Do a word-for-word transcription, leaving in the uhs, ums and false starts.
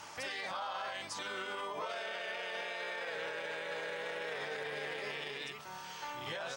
behind to wait. Yes,